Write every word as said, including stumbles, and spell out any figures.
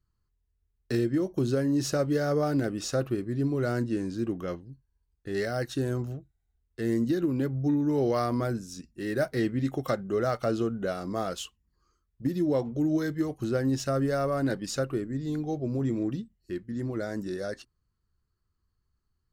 Eby'okuzannyisa by'abaana bisatu ebirimu langi enzirugavu, eya kyenvu, enjeru ne bbululu ow'amazzi era ebiriko kaddole akazodde amaaso biri waggulu w'eby'okuzannyisa by'abaana bisatu ebiringa obumulimuli ebirimu langi eya